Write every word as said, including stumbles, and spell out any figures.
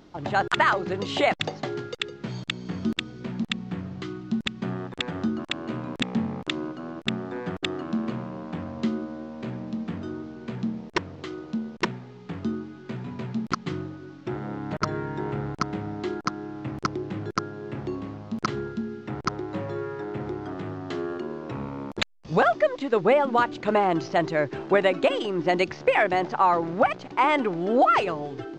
Launch a thousand ships. Welcome to the Whale Watch Command Center, where the games and experiments are wet and wild.